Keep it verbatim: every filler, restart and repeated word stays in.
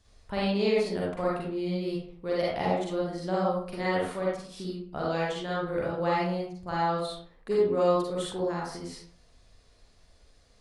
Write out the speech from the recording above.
Pioneers in a poor community where the average wealth is low cannot afford to keep a large number of wagons, plows, good roads, or schoolhouses.